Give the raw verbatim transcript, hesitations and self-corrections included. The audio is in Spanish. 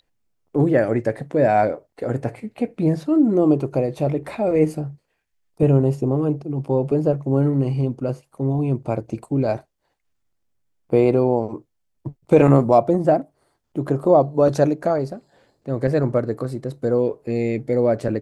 Uy, ahorita que pueda, que ahorita que, que pienso, no me tocaría echarle cabeza, pero en este momento no puedo pensar como en un ejemplo así como bien particular, pero, pero no voy a pensar, yo creo que voy a, voy a echarle cabeza, tengo que hacer un par de cositas, pero, eh, pero voy a echarle